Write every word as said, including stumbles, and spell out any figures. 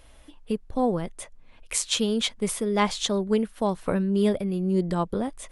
A poet exchanged the celestial windfall for a meal and a new doublet.